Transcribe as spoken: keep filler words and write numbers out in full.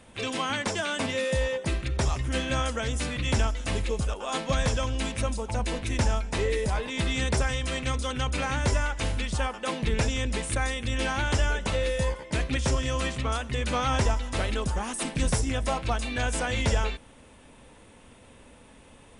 The war done, yeah. Mackerel and rice with dinner. Pick up flour boil down with some butter put in her. Hey, holiday time we no gonna plaza. The shop down the lane beside the ladder, yeah. Let me show you which part the border. Try no cross if you see a up on the side, yeah.